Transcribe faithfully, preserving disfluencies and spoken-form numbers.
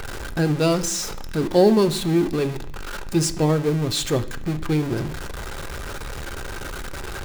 and thus, and almost mutely, this bargain was struck between them.